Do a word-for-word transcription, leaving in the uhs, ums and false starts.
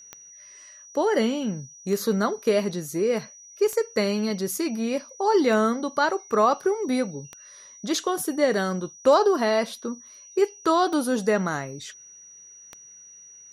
Porém, isso não quer dizer que se tenha de seguir olhando para o próprio umbigo, desconsiderando todo o resto e todos os demais.